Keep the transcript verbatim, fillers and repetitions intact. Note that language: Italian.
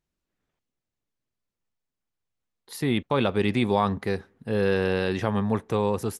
Sì, poi l'aperitivo anche, eh, diciamo, è molto sostenibile.